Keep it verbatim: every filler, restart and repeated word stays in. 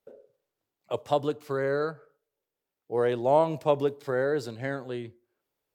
a public prayer or a long public prayer is inherently